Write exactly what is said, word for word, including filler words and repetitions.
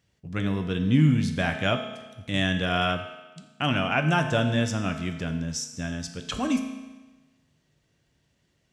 We'll bring a little bit of news back up. And uh, I don't know. I've not done this. I don't know if you've done this, Dennis, but twenty